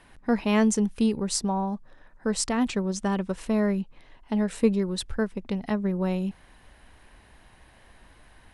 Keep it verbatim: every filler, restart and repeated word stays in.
Her hands and feet were small, her stature was that of a fairy, and her figure was perfect in every way.